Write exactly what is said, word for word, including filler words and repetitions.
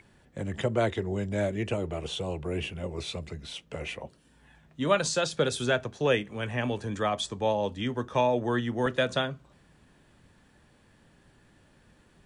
And to come back and win that, you talk about a celebration, that was something special. Yoenis Cespedes was at the plate when Hamilton drops the ball. Do you recall where you were at that time?